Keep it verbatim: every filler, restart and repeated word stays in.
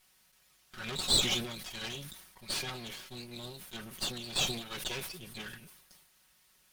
Un autre sujet d'intérêt concerne les fondements de l'optimisation de requêtes et de